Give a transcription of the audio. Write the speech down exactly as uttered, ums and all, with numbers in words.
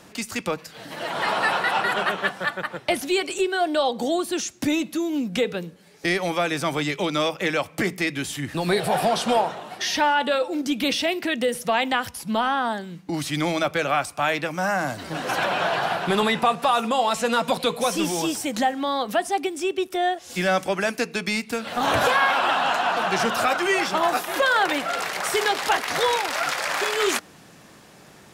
qui se tripotent. Es wird immer noch große Spätungen geben. Et on va les envoyer au nord et leur péter dessus. Non mais franchement... Schade um die Geschenke des Weihnachtsmann. Ou sinon on appellera Spider-Man. Mais non mais il parle pas allemand, hein, c'est n'importe quoi. Si, si, c'est de l'allemand. Was sagen Sie bitte? Il a un problème, tête de bite? Oh, yeah. Mais je traduis, je Enfin, traduis. Mais c'est notre patron qui nous...